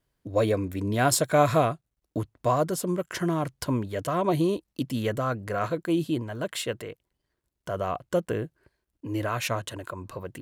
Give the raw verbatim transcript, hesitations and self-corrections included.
वयं विन्यासकाः उत्पादसंरक्षणार्थं यतामहे इति यदा ग्राहकैः न लक्ष्यते तदा तत् निराशाजनकं भवति।